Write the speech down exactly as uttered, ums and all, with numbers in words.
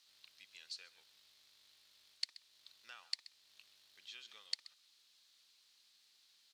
V P N circle. Now we're just gonna